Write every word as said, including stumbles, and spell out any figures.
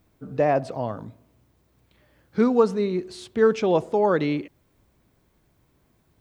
Dad's arm? Who was the spiritual authority